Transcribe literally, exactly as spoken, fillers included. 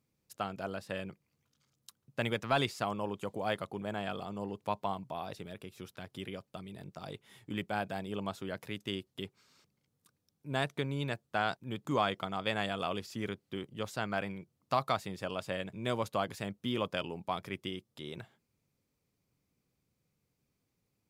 tällaiseen, että, niin kuin, että välissä on ollut joku aika, kun Venäjällä on ollut vapaampaa esimerkiksi just tämä kirjoittaminen tai ylipäätään ilmaisu ja kritiikki. Näetkö niin, että nykyaikana Venäjällä olisi siirrytty jossain määrin takaisin sellaiseen neuvostoaikaiseen piilotellumpaan kritiikkiin?